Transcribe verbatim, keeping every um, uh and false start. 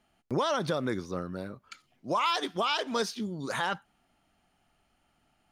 Why don't y'all niggas learn, man? Why why must you have